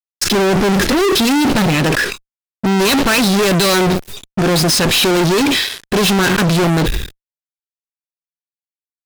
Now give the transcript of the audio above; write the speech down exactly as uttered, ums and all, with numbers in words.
скинула пункт тройки и порядок. «Не поеду», — грозно сообщила ей, прижимая объемный